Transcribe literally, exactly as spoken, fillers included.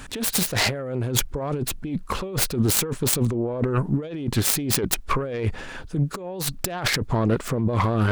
Just as the heron has brought its beak close to the surface of the water, ready to seize its prey, the gulls dash upon it from behind.